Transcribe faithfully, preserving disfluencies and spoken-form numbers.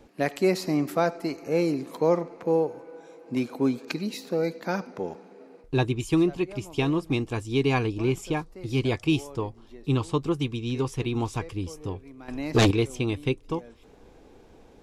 La Chiesa infatti è il corpo di cui Cristo è capo. La división entre cristianos mientras hiere a la Iglesia, hiere a Cristo, y nosotros divididos herimos a Cristo. La Iglesia, en efecto,